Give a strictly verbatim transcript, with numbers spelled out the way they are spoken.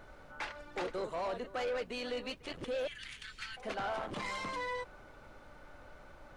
ਉਦੋਂ ਹੌਲ ਪਏ ਵੇ ਦਿਲ ਵਿੱਚ ਖੇਲ ਖਲਾ